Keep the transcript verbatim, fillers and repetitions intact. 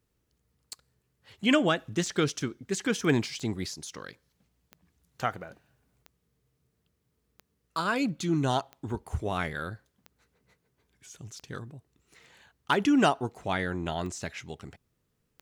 You know what? This goes to this goes to an interesting recent story. Talk about it. I do not require... This sounds terrible. I do not require non-sexual companions.